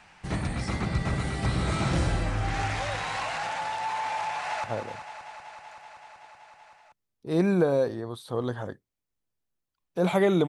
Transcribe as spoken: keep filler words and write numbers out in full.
حالا. ايه ال يا بص هقول لك حاجه. ايه الحاجه اللي